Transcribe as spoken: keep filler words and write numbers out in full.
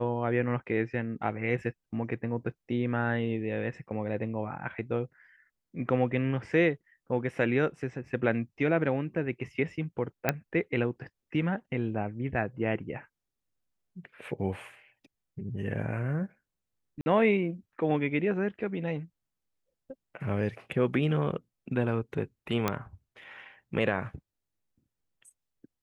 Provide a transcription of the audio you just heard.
o habían unos que decían a veces como que tengo autoestima y de a veces como que la tengo baja y todo. Y como que no sé, como que salió, se, se se planteó la pregunta de que si es importante el autoestima en la vida diaria. Uf, ya. No, y como que quería saber qué opináis. A ver, ¿qué opino de la autoestima? Mira,